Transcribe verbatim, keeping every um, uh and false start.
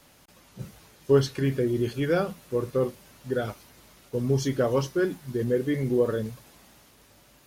Fue escrita y dirigida por Todd Graff, con música gospel de Mervyn Warren.